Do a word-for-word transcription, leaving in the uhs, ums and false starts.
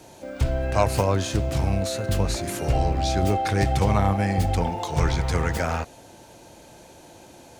Parfois je pense à toi si fort, je le crée ton âme et ton corps, je te regarde.